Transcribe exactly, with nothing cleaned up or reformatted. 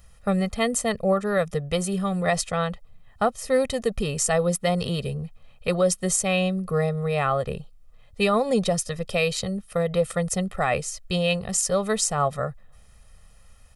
from the ten-cent order of the busy home restaurant up through to the piece I was then eating, it was the same grim reality. The only justification for a difference in price being a silver salver